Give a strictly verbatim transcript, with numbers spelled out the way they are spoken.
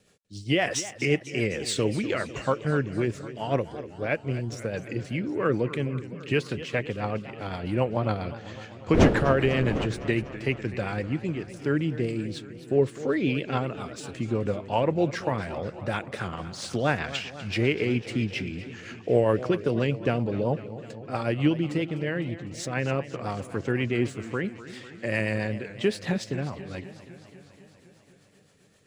Yes, yes it is. is. So we are partnered with Audible. That means that if you are looking just to check it out, uh, you don't want to put your card in and just take, take the dive, you can get thirty days for free on us if you go to audibletrial.com slash J-A-T-G or click the link down below. Uh, you'll be taken there. You can sign up uh, for thirty days for free and just test it out. Like,